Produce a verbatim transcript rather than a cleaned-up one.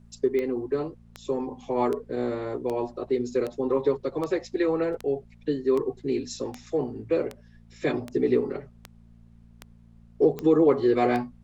S B B Norden som har eh, valt att investera tvåhundraåttioåtta komma sex miljoner och Prior och Nilsson Fonder femtio miljoner. Och vår rådgivare